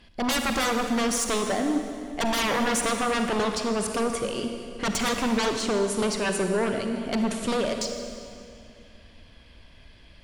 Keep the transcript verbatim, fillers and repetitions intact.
Another with no Stephen, and now almost everyone believed he was guilty, had taken Rachel's letter as a warning and had fled.